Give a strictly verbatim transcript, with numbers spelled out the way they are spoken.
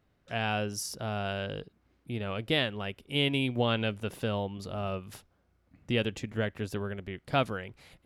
as, uh, you know, again, like any one of the films of the other two directors that we're going to be covering.